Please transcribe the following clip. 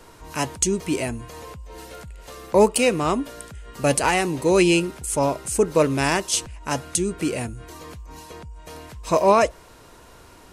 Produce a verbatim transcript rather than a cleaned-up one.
at two p m Okay, Mom, but I am going for football match at two p m Họ